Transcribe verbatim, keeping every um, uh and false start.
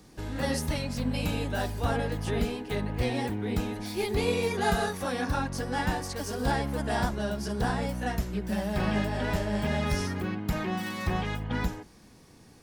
There's things you need, like water to drink and air to breathe. You need love for your heart to last, 'cause a life without love's a life that you pass.